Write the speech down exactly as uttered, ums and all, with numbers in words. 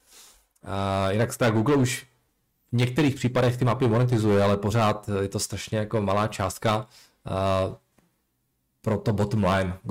Uh, jinak teda Google už v některých případech ty mapy monetizuje, ale pořád je to strašně jako malá částka uh, pro to bottom line.